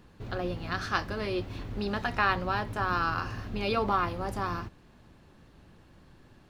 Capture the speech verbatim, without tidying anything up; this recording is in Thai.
อะไรอย่างเงี้ยค่ะก็เลยมีมาตรการว่าจะมีนโยบายว่าจะ